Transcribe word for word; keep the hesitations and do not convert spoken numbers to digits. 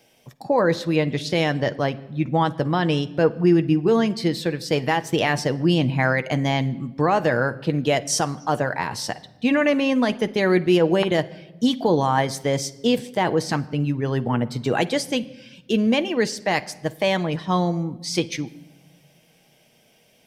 Of course, we understand that like you'd want the money, but we would be willing to sort of say that's the asset we inherit and then brother can get some other asset. Do you know what I mean? Like that there would be a way to equalize this if that was something you really wanted to do. I just think in many respects, the family home situation